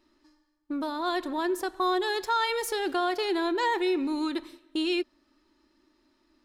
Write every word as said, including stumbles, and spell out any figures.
But once upon a time Sir got in a merry mood. He